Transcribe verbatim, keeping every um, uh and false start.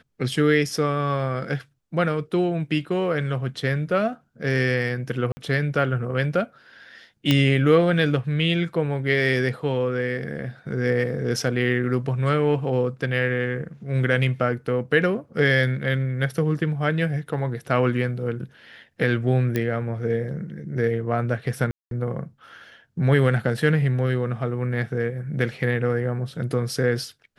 El shoegaze es, bueno, tuvo un pico en los ochenta, eh, entre los ochenta y los noventa, y luego en el dos mil como que dejó de, de- de salir grupos nuevos o tener un gran impacto, pero en, en estos últimos años es como que está volviendo el, el boom, digamos, de, de bandas que están haciendo muy buenas canciones y muy buenos álbumes de- del género, digamos. Entonces...